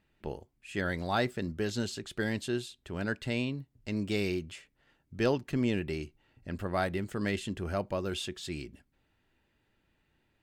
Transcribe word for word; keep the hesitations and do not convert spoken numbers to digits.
sharing life and business experiences to entertain, engage, build community, and provide information to help others succeed.